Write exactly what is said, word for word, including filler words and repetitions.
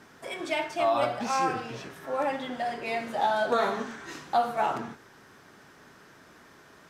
Inject him uh, with um, four hundred milligrams of, um, of rum.